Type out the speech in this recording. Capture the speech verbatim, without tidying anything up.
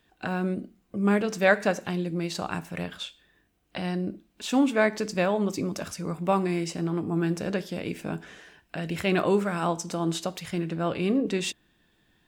Um, maar dat werkt uiteindelijk meestal averechts. En soms werkt het wel omdat iemand echt heel erg bang is. En dan op het moment hè, dat je even uh, diegene overhaalt, dan stapt diegene er wel in. Dus